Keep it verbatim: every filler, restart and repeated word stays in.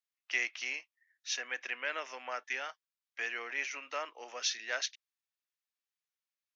και εκεί, σε μετρημένα δωμάτια, περιορίζονταν ο βασιλιάς